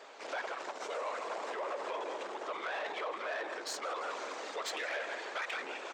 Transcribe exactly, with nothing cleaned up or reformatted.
Back up. Where are you? You're on a boat with the man. Your man can smell him. What's in your head? Back, I mean.